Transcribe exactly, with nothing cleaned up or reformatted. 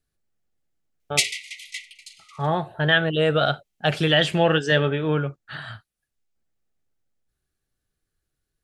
اه. آه، هنعمل ايه بقى؟ اكل العيش مر زي ما بيقولوا.